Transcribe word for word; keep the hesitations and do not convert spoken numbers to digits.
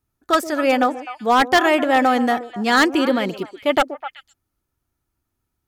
Coaster വേണോ water ride വേണോ എന്ന് ഞാൻ തീരുമാനിക്കും കേട്ടോ.